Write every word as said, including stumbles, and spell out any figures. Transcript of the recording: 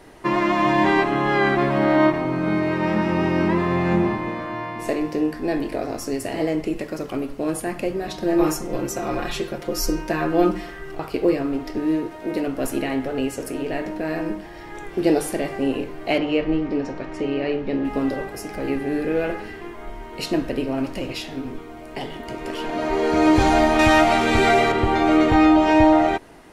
Szerintünk nem igaz az, hogy az ellentétek azok, amik vonzzák egymást, hanem az vonzza a másikat hosszú távon, aki olyan, mint ő, ugyanabban az irányba néz az életben, ugyanazt szeretné elérni, ugyanazok a céljai, ugyanúgy gondolkozik a jövőről, és nem pedig valami teljesen ellentétesen.